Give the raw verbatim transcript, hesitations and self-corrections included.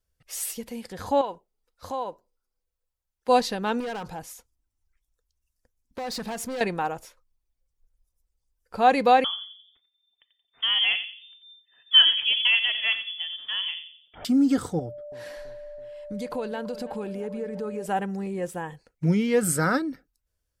یه دقیقه. خب خب باشه من میارم پس. باشه پس میاریم برات. کاری باری. چی میگه خب؟ میگه کلن دوتا کلیه بیارید و یه ذره موی یه زن. موی یه زن؟